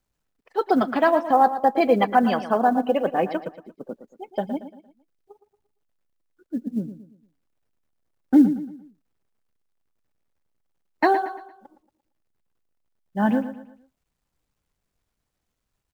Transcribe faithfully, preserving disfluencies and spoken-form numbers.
外の殻を触った手で中身を触らなければ大丈夫ということですね。じゃあね。うん。うん。あ、なる